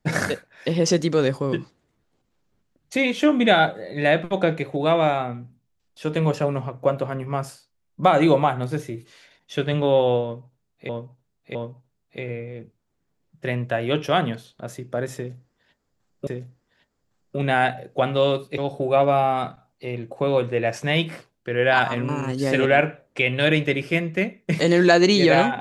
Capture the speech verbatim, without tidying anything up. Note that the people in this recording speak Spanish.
E- Es ese tipo de juego. Sí, yo, mira, en la época que jugaba, yo tengo ya unos cuantos años más. Va, digo más, no sé si. Yo tengo eh, eh, treinta y ocho años, así parece. Una, cuando yo jugaba el juego el de la Snake, pero era en Ah, un ya, ya. celular que no era inteligente, En el que ladrillo, era ¿no?